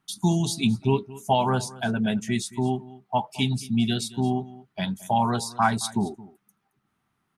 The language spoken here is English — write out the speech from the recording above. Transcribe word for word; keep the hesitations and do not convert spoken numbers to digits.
Schools include Forest Elementary School, Hawkins Middle School, and Forest High School.